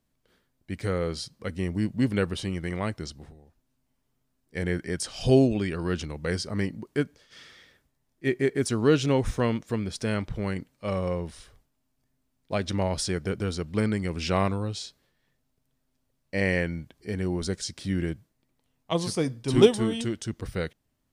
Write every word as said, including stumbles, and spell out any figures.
because again, we we've never seen anything like this before, and it, it's wholly original. Basically, I mean, it, it it's original from from the standpoint of, like Jamal said, that there's a blending of genres, and and it was executed. I was gonna to, say delivery to, to, to, to perfect.